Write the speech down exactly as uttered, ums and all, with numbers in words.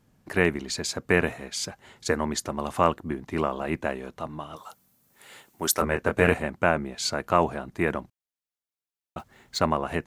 kreivillisessä perheessä sen omistamalla Falkbyn tilalla Itä-Götanmaalla. Muistamme, että perheen päämies sai kauhean tiedon samalla hetkellä